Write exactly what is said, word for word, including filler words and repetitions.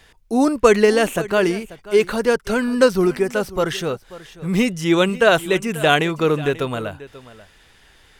ऊन पडलेल्या सकाळी एखाद्या थंड झुळकेचा स्पर्श मी जिवंत असल्याची जाणीव करून देतो मला.